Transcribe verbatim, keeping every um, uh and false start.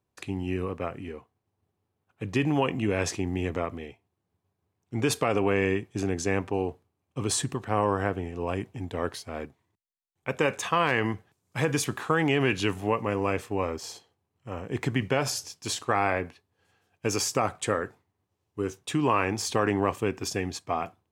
asking you about you. I didn't want you asking me about me. And this, by the way, is an example of a superpower having a light and dark side. At that time, I had this recurring image of what my life was. Uh, it could be best described as a stock chart with two lines starting roughly at the same spot.